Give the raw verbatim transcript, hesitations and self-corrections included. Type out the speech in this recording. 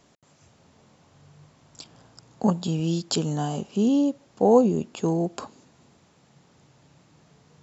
удивительная ви по ютюб